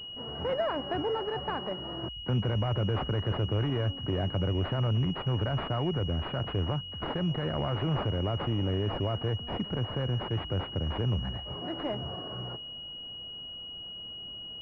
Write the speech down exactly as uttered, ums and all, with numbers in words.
Păi da, pe bună dreptate. Întrebată despre căsătorie, Bianca Drăgușanu nici nu vrea să audă de așa ceva, semn că i-au ajuns relațiile eșuate și preferă să-și păstreze numele. De ce?